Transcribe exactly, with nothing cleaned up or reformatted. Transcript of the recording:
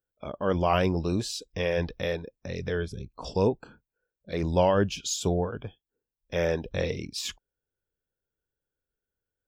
uh, are lying loose, and and a, there is a cloak, a large sword, and a